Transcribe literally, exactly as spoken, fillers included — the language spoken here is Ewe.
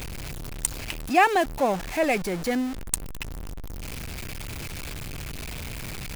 Yame kɔ hele dzedzem.